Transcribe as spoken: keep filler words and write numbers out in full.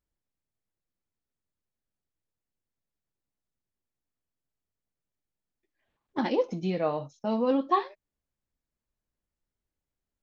Ah, io ti dirò, stavo valutando.